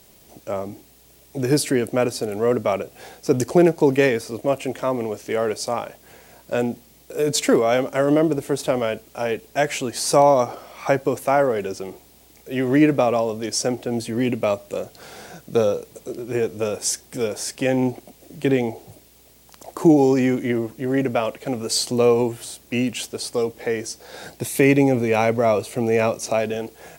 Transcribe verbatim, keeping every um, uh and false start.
um, the history of medicine and wrote about it, said the clinical gaze has much in common with the artist's eye. And it's true. I, I remember the first time I, I actually saw hypothyroidism. You read about all of these symptoms. You read about the the the the, the skin getting cool. You, you you read about kind of the slow speech, the slow pace, the fading of the eyebrows from the outside in.